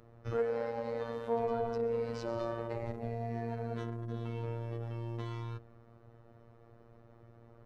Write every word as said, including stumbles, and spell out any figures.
Pray for days on end.